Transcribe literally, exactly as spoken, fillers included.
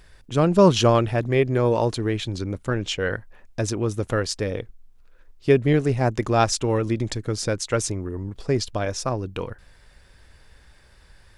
Jean Valjean had made no alterations in the furniture, as it was the first day. He had merely had the glass door leading to Cosette's dressing room replaced by a solid door.